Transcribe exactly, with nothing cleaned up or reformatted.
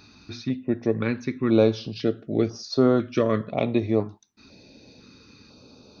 a secret romantic relationship with Sir John Underhill.